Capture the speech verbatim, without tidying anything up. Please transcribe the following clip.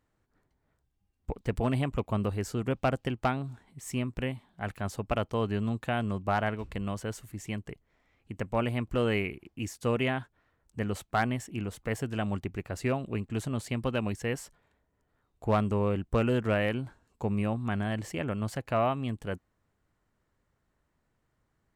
Te pongo un ejemplo, cuando Jesús reparte el pan, siempre alcanzó para todos. Dios nunca nos va a dar algo que no sea suficiente. Y te pongo el ejemplo de historia de los panes y los peces de la multiplicación, o incluso en los tiempos de Moisés, cuando el pueblo de Israel comió maná del cielo. No se acababa mientras